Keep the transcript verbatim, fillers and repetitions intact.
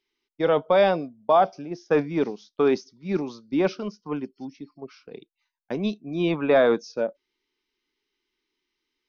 European Bat Lissa Virus, то есть вирус бешенства летучих мышей. Они не являются